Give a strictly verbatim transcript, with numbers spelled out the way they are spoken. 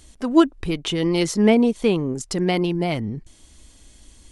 The wood pigeon is many things to many men.